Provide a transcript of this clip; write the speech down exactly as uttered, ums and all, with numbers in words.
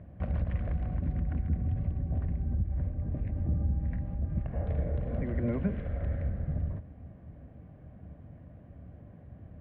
Think we can move it?